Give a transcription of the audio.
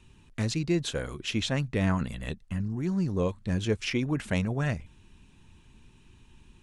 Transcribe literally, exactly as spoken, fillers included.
As he did so, she sank down in it and really looked as if she would faint away.